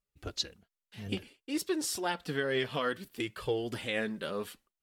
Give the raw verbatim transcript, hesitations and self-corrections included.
he puts in. And he, he's been slapped very hard with the cold hand of